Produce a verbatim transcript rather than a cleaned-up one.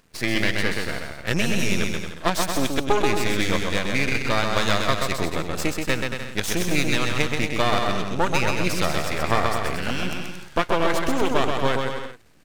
Siimeksessä. Niin, astuitte poliisiylijohtajan virkaan vajaa kaksi kuukautta sitten, ja syliinne on heti kaatunut monia lisäisiä haasteita. Pakolaistulva voi...